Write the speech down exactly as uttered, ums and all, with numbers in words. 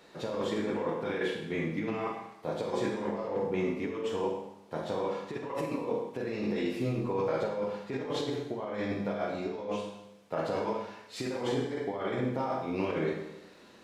tachado siete por tres, veintiuno, tachado siete por cuatro, veintiocho, tachado siete por cinco, treinta y cinco, tachado siete por seis, cuarenta y dos, tachado siete por siete, cuarenta y nueve.